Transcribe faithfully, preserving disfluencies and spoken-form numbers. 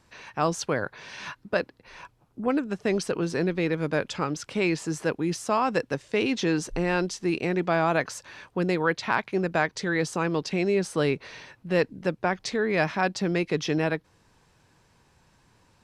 elsewhere. But one of the things that was innovative about Tom's case is that we saw that the phages and the antibiotics, when they were attacking the bacteria simultaneously, that the bacteria had to make a genetic